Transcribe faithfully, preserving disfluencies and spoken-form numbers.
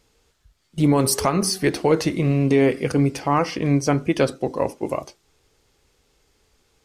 Die Monstranz wird heute in der Eremitage in Sankt Petersburg aufbewahrt.